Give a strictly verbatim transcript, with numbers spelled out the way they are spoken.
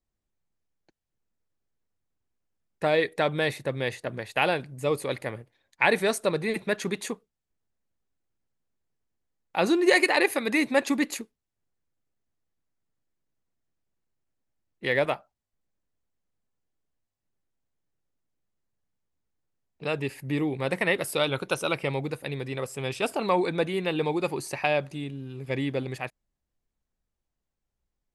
طيب طب ماشي طب ماشي طب ماشي تعالى نزود سؤال كمان. عارف يا اسطى مدينة ماتشو بيتشو؟ اظن دي اكيد عارفها، مدينة ماتشو بيتشو. يا جدع. لا دي في بيرو، ما ده كان هيبقى السؤال، انا كنت اسالك هي موجودة في انهي مدينة، بس ماشي يا اسطى. المو... المدينة اللي موجودة فوق السحاب دي الغريبة اللي مش عارف.